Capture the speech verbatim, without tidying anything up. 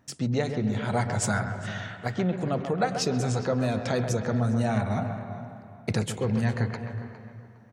speed yake ni haraka sana. Lakini kuna production sasa kama ya type za kama Nyara itachukua miaka